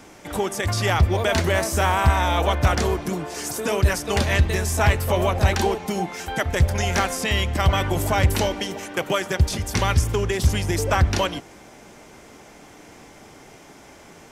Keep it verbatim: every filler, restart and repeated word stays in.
Cortex, yeah, what be breast, ah, what I don't do. Still, there's no end in sight for what I go through. Kept a clean heart saying, come and go fight for me. The boys, them cheats, man, still they streets, they stack money.